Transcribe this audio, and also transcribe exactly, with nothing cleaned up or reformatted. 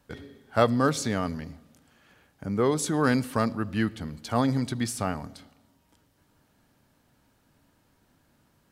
"Have mercy on me." And those who were in front rebuked him, telling him to be silent.